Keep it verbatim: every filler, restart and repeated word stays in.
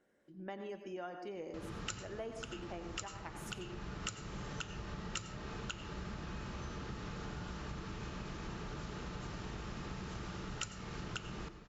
many of the ideas that later became Jackass Scheme.